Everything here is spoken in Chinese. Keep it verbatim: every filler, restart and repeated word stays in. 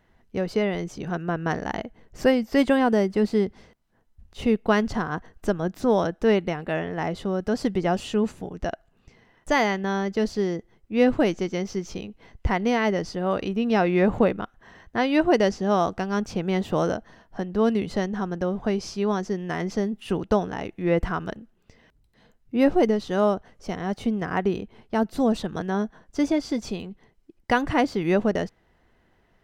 有些人喜欢慢慢来，所以最重要的就是去观察怎么做对两个人来说都是比较舒服的。再来呢，就是约会这件事情，谈恋爱的时候一定要约会嘛。那约会的时候，刚刚前面说了，很多女生她们都会希望是男生主动来约她们。约会的时候想要去哪里，要做什么呢？这些事情刚开始约会的